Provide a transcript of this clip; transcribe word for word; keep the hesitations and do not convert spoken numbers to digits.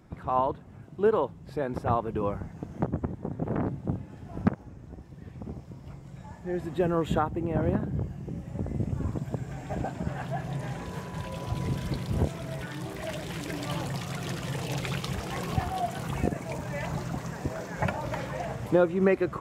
called Little San Salvador. Here's the general shopping area. Now if you make a